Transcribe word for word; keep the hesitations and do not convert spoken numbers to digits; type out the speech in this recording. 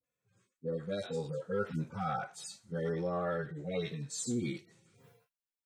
Their vessels are earthen pots, very large, white, and sweet.